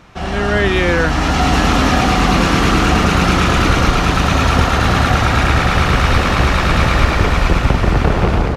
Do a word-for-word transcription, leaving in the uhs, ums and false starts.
New radiator.